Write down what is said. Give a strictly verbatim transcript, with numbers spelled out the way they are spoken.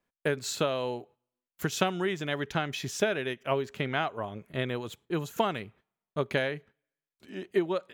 And so for some reason, every time she said it, it always came out wrong. And it was, it was funny. Okay. It, it was,